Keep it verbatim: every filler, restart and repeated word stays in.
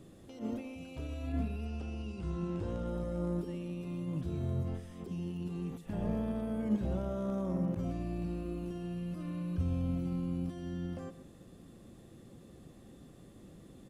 in me, loving you eternally.